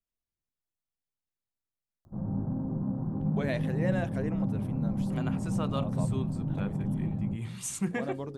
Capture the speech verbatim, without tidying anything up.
يعني خلينا خلينا معترفين ان انا مش انا حاسسها دارك اصعب سولز من بتاعت الاندي جيمز. وانا برضو